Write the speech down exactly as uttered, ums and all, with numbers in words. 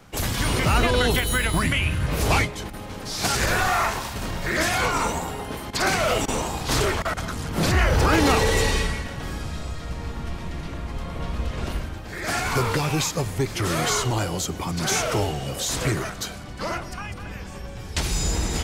You can never get rid of Three. me! Fight! Bring out! The goddess of victory smiles upon the strong of spirit.